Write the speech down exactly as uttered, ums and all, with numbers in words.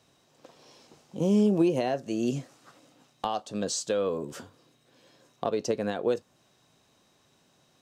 And we have the Optimus stove. I'll be taking that with